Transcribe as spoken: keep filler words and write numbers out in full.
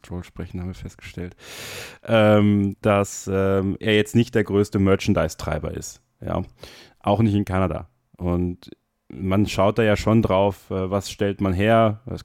Troll sprechen, haben wir festgestellt, ähm, dass ähm, er jetzt nicht der größte Merchandise-Treiber ist. Ja, auch nicht in Kanada. Und man schaut da ja schon drauf, was stellt man her, was